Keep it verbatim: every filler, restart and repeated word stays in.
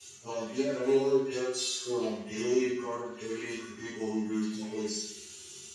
Uh, yeah, anyone gets um, daily productivity for people who do voice.